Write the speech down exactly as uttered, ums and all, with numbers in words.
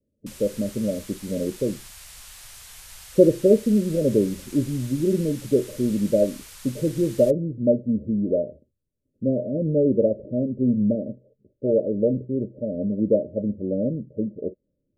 across Mathematica fifty-one oh two. So the first thing that you want to do is you really need to get clear with your values, because your values make you who you are. Now, I know that I can't do maths for a long period of time without having to learn, teach, or